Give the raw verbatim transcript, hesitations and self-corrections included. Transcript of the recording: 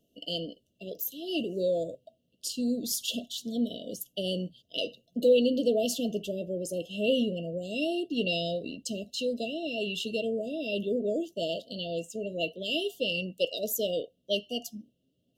and outside were two stretch limos, and I, going into the restaurant, the driver was like, hey, you want a ride? You know, you talk to your guy, you should get a ride, you're worth it. And I was sort of like laughing, but also like, that's